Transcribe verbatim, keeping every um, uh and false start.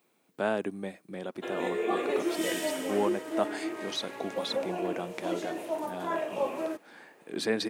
päädymme. Meillä pitää olla vaikka kaksi erillistä huonetta, jossa kummassakin voidaan käydä ää, sen